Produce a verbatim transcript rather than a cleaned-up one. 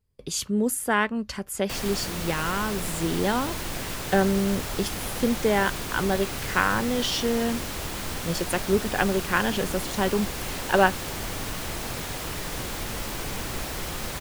Ich muss sagen, tatsächlich ja, sehr. Ähm, ich finde der amerikanische, wenn ich jetzt sage wirklich amerikanische, ist das total dumm, aber